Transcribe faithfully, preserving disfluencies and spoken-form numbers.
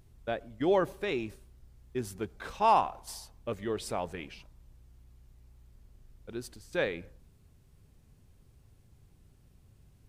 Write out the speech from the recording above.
that your faith is the cause of your salvation. That is to say,